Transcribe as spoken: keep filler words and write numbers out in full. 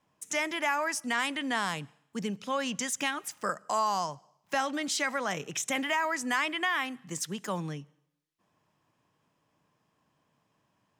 Extended hours nine to nine with employee discounts for all. Feldman Chevrolet, extended hours nine to nine this week only.